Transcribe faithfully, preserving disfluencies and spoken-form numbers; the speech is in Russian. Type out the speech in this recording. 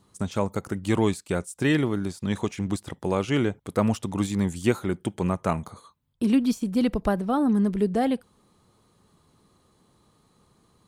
Сначала как-то геройски отстреливались, но их очень быстро положили, потому что грузины въехали тупо на танках. И люди сидели по подвалам и наблюдали,